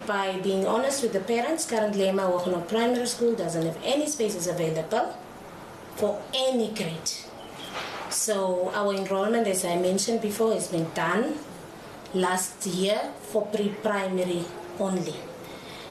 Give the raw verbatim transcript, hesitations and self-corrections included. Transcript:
By being honest with the parents, currently Emma Wogono Primary School doesn't have any spaces available for any grade. So our enrollment, as I mentioned before, has been done last year for pre-primary only.